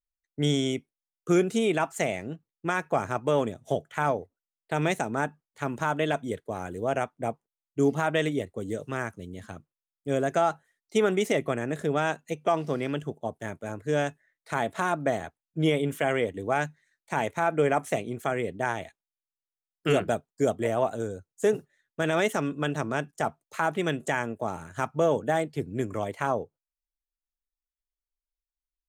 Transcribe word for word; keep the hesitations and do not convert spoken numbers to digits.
มีพื้นที่รับแสงมากกว่า Hubble เนี่ยหกเท่าทำให้สามารถทำภาพได้ละเอียดกว่าหรือว่ารับรับดูภาพได้ละเอียดกว่าเยอะมากอะไรเงี้ยครับเออแล้วก็ที่มันพิเศษกว่านั้นก็คือว่าไอ้กล้องตัวนี้มันถูกออกแบบมาเพื่อถ่ายภาพแบบ near infrared หรือว่าถ่ายภาพโดยรับแสงอินฟราเรดได้อะเกือบแบบเกือบแล้วอะเออซึ่งมันทำให้มันสามารถจับภาพที่มันจางกว่า Hubble ได้ถึงหนึ่งร้อยเท่า